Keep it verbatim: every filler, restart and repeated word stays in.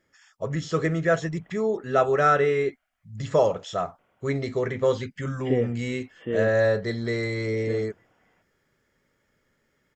Ho visto che mi piace di più lavorare di forza, quindi con riposi più Sì, lunghi, sì, eh, sì. delle